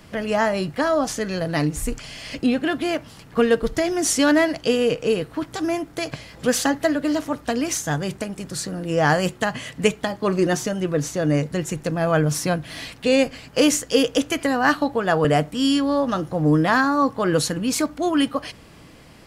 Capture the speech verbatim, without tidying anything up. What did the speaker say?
en realidad dedicado a hacer el análisis, y yo creo que con lo que ustedes mencionan eh, eh, justamente resaltan lo que es la fortaleza de esta institucionalidad, de esta de esta coordinación de inversiones del sistema de evaluación, que es eh, este trabajo colaborativo, mancomunado con los servicios públicos.